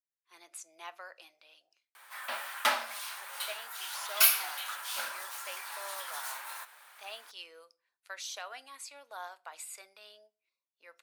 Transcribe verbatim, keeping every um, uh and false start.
and it's never ending. Thank you so much for your faithful love. Thank you for showing us your love by sending your